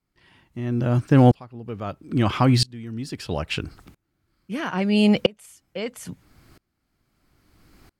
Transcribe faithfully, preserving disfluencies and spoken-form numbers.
And uh, then we'll talk a little bit about, you know, how you do your music selection. Yeah, I mean, it's it's